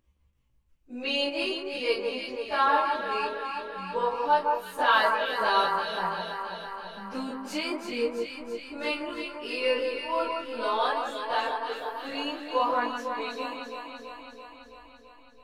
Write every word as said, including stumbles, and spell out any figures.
ਮੇਰੇ credit card ਦੇ ਬਹੁਤ ਸਾਰੇ ਲਾਭ ਹਨ। ਦੂਜੇ ਦਿਨ ਮੈਨੂੰ ਏਅਰਪੋਰਟ ਲੌਂਜ ਤੱਕ ਫ੍ਰੀ ਪਹੁੰਚ ਮਿਲੀ।